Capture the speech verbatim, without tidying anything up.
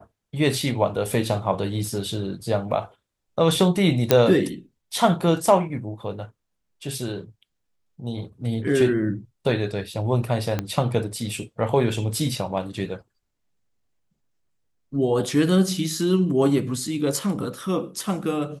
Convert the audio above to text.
乐器玩得非常好的意思是这样吧？那么兄弟，你的对，唱歌造诣如何呢？就是你你觉，呃，对对对，想问看一下你唱歌的技术，然后有什么技巧吗？你觉得？我觉得其实我也不是一个唱歌特唱歌